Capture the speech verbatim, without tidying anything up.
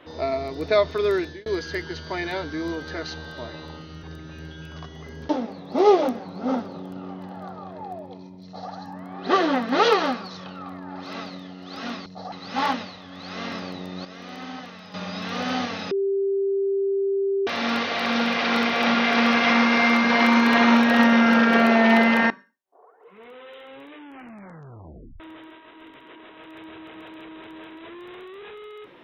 Uh, without further ado, let's take this plane out and do a little test flight.